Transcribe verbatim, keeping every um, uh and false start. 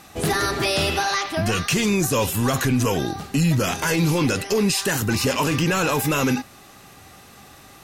The Kings of Rock'n'Roll. Über hundert unsterbliche Originalaufnahmen